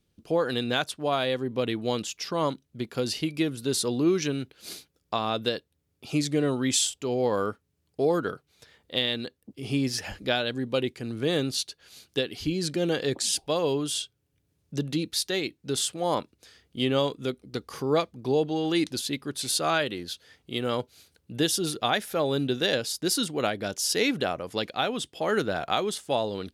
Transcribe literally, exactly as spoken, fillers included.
important, and that's why everybody wants Trump, because he gives this illusion uh, that he's going to restore order. And he's got everybody convinced that he's going to expose the deep state, the swamp, you know, the, the corrupt global elite, the secret societies. You know, this is, I fell into this. This is what I got saved out of. Like, I was part of that. I was following